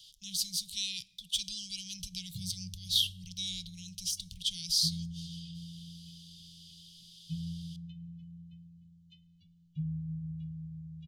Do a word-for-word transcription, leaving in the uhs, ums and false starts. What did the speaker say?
nel senso che succedono veramente delle cose un po' assurde durante sto processo.